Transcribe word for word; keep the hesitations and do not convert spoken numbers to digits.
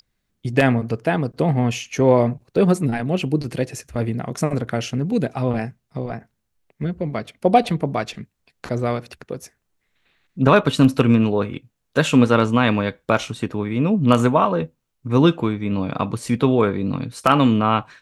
йдемо до теми того, що, хто його знає, може буде третя світова війна. Олександра каже, що не буде, але, але, ми побачимо. Побачимо, побачимо, як казали в Тіктоці. Давай почнемо з термінології. Те, що ми зараз знаємо як Першу світову війну, називали Великою війною або Світовою війною станом на